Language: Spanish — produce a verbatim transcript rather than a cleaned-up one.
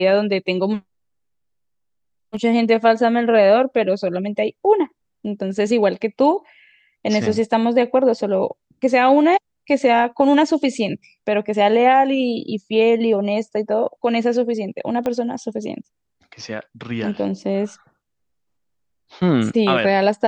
donde tengo mu- mucha gente falsa a mi alrededor, pero solamente hay una. Entonces, igual que tú, en eso sí Sí. estamos de acuerdo, solo que sea una, que sea con una suficiente, pero que sea leal y, y fiel y honesta y todo, con esa suficiente, una persona suficiente. Que sea real. Entonces, Hmm, a sí, ver, real hasta